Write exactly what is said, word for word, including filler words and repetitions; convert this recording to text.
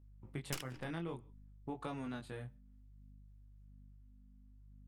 पीछे पड़ते हैं ना लोग, वो कम होना चाहिए।